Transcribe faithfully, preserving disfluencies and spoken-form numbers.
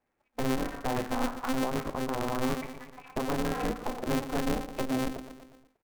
In this paper, I want to underline the validity of reasoning against